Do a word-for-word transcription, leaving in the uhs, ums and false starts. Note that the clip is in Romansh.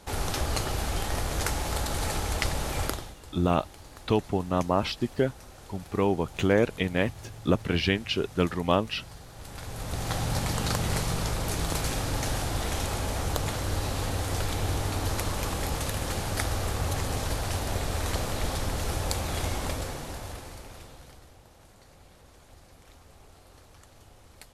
La toponomastica cumprouva cler e net la preschentscha dal rumantsch.